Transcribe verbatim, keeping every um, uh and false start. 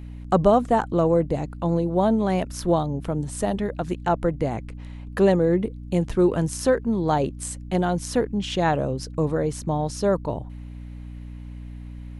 Above that lower deck, only one lamp swung from the center of the upper deck, glimmered and threw uncertain lights and uncertain shadows over a small circle.